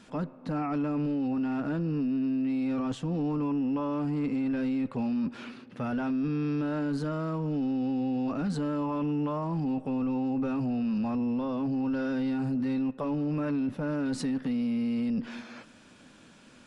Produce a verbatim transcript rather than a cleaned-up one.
قد تعلمون أني رسول الله إليكم فلما زاغوا أزاغ الله قلوبهم والله لا يهدي القوم الفاسقين.